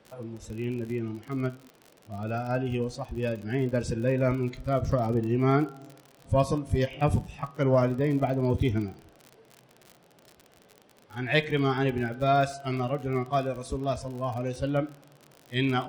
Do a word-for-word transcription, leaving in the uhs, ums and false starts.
المرسلين نبينا محمد وعلى آله وصحبه أجمعين. درس الليلة من كتاب شعب الإيمان، فصل في حفظ حق الوالدين بعد موتهما. عن عكرمة عن ابن عباس أن رجلا قال لرسول الله صلى الله عليه وسلم: إن